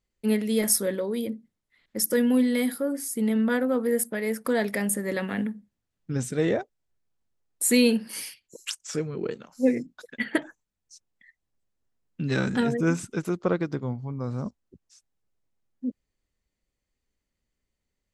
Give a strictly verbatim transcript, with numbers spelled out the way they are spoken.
En el día suelo huir. Estoy muy lejos, sin embargo, a veces parezco al alcance de la mano. ¿La estrella? Sí. Soy muy bueno. Muy- Ya, A esto ver, es, esto es para que te confundas, ¿no?